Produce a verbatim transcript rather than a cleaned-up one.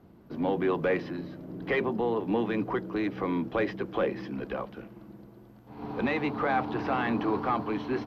Mobile bases capable of moving quickly from place to place in the Delta. The Navy craft assigned to accomplish this